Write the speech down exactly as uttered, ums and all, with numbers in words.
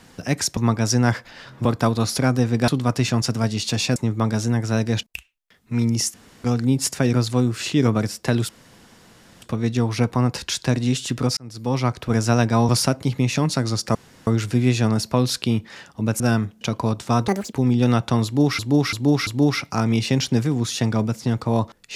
Expo w magazynach Port Autostrady wygasł dwa tysiące dwudziesty siódmy w magazynach zalega minister rolnictwa i rozwoju wsi Robert Telus powiedział, że ponad czterdzieści procent zboża, które zalegało w ostatnich miesiącach, zostało już wywiezione z Polski. Obecnie około dwa i pół miliona ton zbóż, zbóż, zbóż, zbóż, a miesięczny wywóz sięga obecnie około